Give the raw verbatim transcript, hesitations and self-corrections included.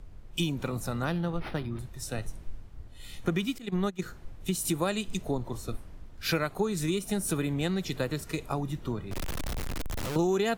и Интернационального союза писателей. Победитель многих фестивалей и конкурсов, широко известен современной читательской аудитории. Лауреат